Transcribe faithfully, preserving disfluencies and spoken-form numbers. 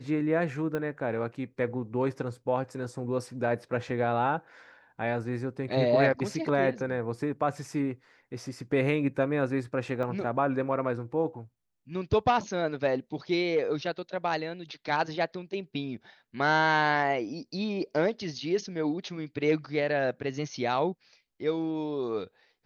ele ajuda, né, cara? Eu aqui pego dois transportes, né? São duas cidades para chegar lá. Aí às vezes eu tenho que recorrer É, à com bicicleta, certeza. né? Você passa esse, esse, esse perrengue também, às vezes, para chegar no Não, trabalho, demora mais um pouco? não tô passando, velho, porque eu já tô trabalhando de casa já tem um tempinho. Mas e, e antes disso, meu último emprego que era presencial, eu